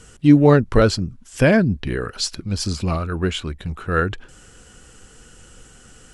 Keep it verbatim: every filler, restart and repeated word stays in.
"You weren't present then, dearest," Missus Lodder richly concurred.